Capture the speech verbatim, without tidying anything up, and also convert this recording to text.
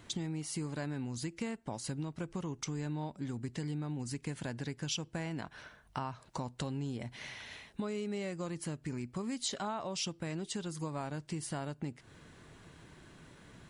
Emisiju Vreme muzike posebno preporučujemo ljubiteljima muzike Frederika Chopina, a ko to nije. Moje ime je Gorica Pilipović, a o Chopinu će razgovarati saradnik